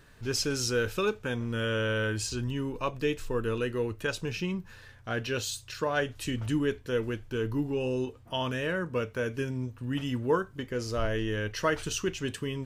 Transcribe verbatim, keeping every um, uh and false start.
This is uh, Philip, and uh, this is a new update for the Lego test machine. I just tried to do it uh, with uh, Google On Air, but that didn't really work because I uh, tried to switch between